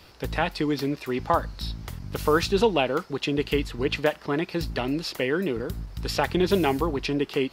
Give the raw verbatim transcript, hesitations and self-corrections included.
The tattoo is in three parts. The first is a letter, which indicates which vet clinic has done the spay or neuter. The second is a number, which indicates